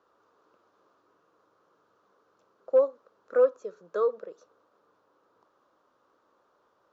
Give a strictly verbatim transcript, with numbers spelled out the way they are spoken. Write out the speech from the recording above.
call против добрый